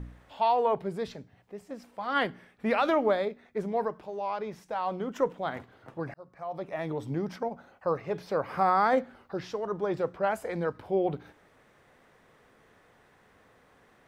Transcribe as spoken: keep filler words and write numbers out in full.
hollow position. This is fine. The other way is more of a Pilates-style neutral plank, where her pelvic angle is neutral, her hips are high, her shoulder blades are pressed, and they're pulled